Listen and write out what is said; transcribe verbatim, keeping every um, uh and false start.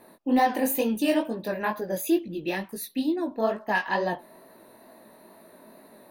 Un altro sentiero contornato da siepi di biancospino porta alla